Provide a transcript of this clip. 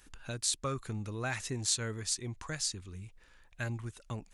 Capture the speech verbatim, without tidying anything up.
had spoken the Latin service impressively and with unction.